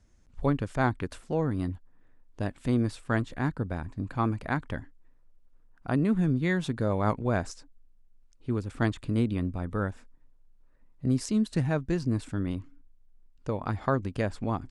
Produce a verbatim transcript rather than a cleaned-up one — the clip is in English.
Point of fact, it's Florian, that famous French acrobat and comic actor. I knew him years ago out west. He was a French-Canadian by birth, and he seems to have business for me, though I hardly guess what.